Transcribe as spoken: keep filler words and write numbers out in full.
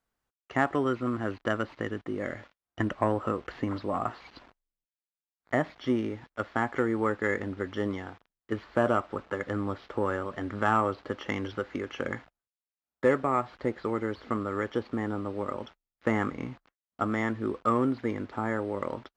Capitalism has devastated the earth, and all hope seems lost. S G, a factory worker in Virginia, is fed up with their endless toil and vows to change the future. Their boss takes orders from the richest man in the world, Fahmy, a man who owns the entire world.